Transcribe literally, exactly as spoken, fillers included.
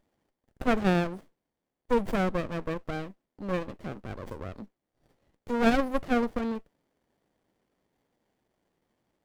could have did celebrate my birthday more than a tenth out of the room. Love the California